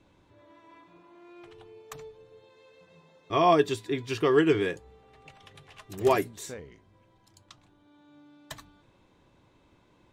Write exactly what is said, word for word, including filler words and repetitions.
Oh, it just it just got rid of it. White.